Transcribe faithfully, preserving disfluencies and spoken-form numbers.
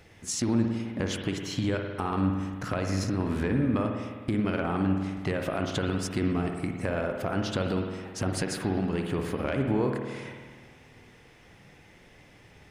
Er spricht hier am dreißigsten November im Rahmen der, der Veranstaltung Samstagsforum Regio Freiburg.